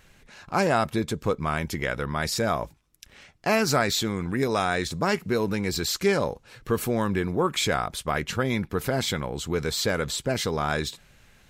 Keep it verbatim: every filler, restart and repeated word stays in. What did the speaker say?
I opted to put mine together myself. As I soon realized, bike building is a skill performed in workshops by trained professionals with a set of specialized